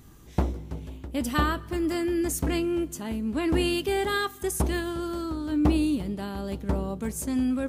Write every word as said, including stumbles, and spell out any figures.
It happened in the springtime when we get off the school, and me and Alec Robertson were